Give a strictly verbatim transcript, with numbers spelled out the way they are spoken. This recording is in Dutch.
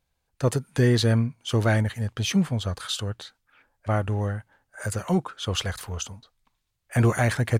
dat het D S M zo weinig in het pensioenfonds had gestort, waardoor het er ook zo slecht voor stond. En door eigenlijk het